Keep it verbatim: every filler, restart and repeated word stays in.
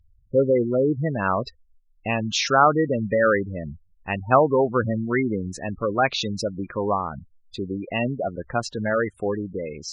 So they laid him out, and shrouded and buried him, and held over him readings and perlections of the Koran, to the end of the customary forty days.